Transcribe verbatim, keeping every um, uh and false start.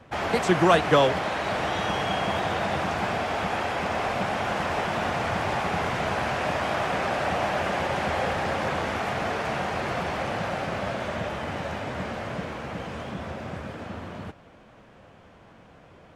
It's a great goal.